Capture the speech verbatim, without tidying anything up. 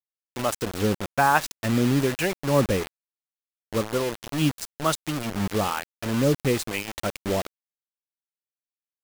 They must have observed the fast, and may neither drink nor bathe. What little he eats must be eaten dry, and in no case may he touch water.